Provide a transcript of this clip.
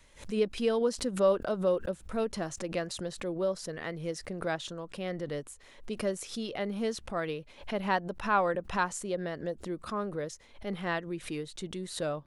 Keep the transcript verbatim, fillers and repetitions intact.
The appeal was to vote a vote of protest against Mister Wilson and his congressional candidates because he and his party had had the power to pass the amendment through Congress and had refused to do so.